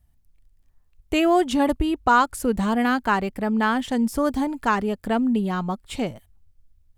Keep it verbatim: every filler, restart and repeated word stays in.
તેઓ ઝડપી પાક સુધારણા કાર્યક્રમના સંશોધન કાર્યક્રમ નિયામક છે.